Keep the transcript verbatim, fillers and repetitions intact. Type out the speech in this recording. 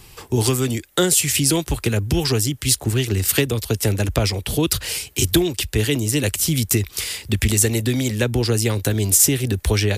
aux revenus insuffisants pour que la bourgeoisie puisse couvrir les frais d'entretien d'alpage entre autres et donc pérenniser l'activité. Depuis les années deux mille, la bourgeoisie a entamé une série de projets